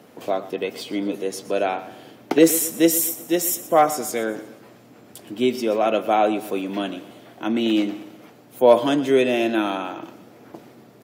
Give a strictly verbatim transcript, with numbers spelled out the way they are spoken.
clock to the extreme with this, but uh, this this this processor gives you a lot of value for your money. I mean, for a hundred and uh,